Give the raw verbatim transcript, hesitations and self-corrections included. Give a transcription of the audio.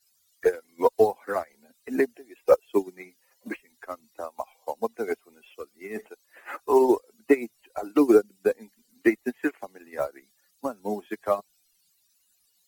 oħrajn illi bdew jistaqsuni biex inkanta magħhom u bdew jagħtuni s-soljiet u bdejt allura bdejt insir familjari mal-mużika